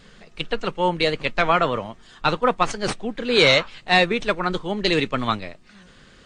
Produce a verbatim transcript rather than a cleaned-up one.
கிட்டத்துல போக முடியாது, கெட்ட வாட வரும். அது கூட பசங்க ஸ்கூட்டர்லயே வீட்டுல கொண்டாந்து ஹோம் டெலிவரி பண்ணுவாங்க.